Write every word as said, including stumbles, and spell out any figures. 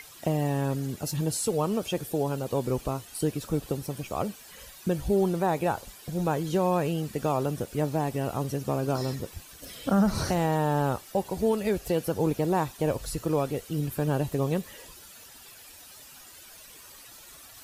eh, alltså hennes son försöker få henne att åberopa psykisk sjukdom som försvar. Men hon vägrar. Hon bara, jag är inte galen typ. Jag vägrar anses vara galen typ. Uh. Eh, och hon utreds av olika läkare och psykologer inför den här rättegången.